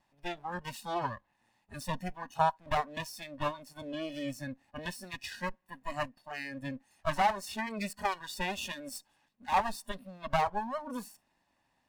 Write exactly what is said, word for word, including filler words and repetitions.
they were before. And so people were talking about missing going to the movies and, and missing a trip that they had planned. And as I was hearing these conversations, I was thinking about, well, what if,